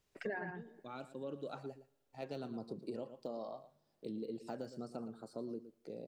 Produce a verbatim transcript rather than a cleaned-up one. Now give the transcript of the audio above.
فكرة عنه. وعارفة برضو أحلى حاجة لما تبقي رابطة ال- الحدث، مثلا حصل لك